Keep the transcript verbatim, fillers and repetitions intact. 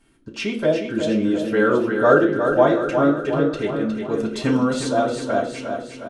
The chief actors in the affair regarded the quiet turn it had taken with a timorous satisfaction.